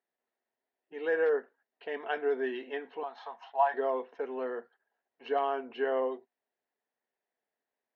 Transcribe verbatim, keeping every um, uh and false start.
He later came under the influence of Sligo fiddler John Joe